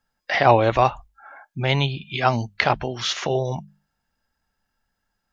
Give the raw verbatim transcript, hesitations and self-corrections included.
However, many young couples form